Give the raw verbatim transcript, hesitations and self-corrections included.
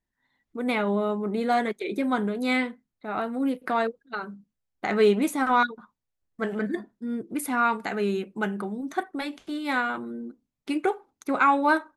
Bữa nào ờ, mình đi lên là chỉ cho mình nữa nha. Trời ơi muốn đi coi quá à. Tại vì biết sao không? Mình mình thích ừ, biết sao không? Tại vì mình cũng thích mấy cái um, kiến trúc châu Âu á.